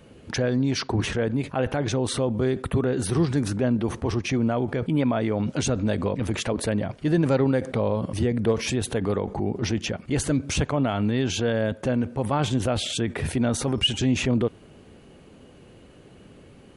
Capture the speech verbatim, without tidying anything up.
uczelni, szkół średnich, ale także osoby, które z różnych względów porzuciły naukę i nie mają żadnego wykształcenia. Jedyny warunek to wiek do trzydziestego roku życia. Jestem przekonany, że ten poważny zastrzyk finansowy przyczyni się do